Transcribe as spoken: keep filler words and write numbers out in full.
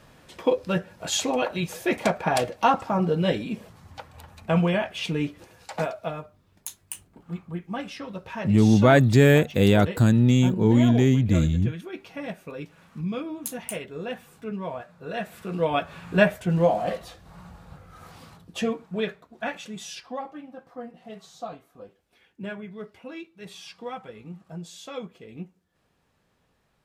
put the a slightly thicker pad up underneath, and we actually uh, uh, we, we make sure the pad is Yorùbá jẹ́ ẹ̀yà kan ní orílẹ̀-èdè yìí. Very carefully move the head left and right, left and right, left and right. To we're actually scrubbing the print head safely. Now we repeat this scrubbing and soaking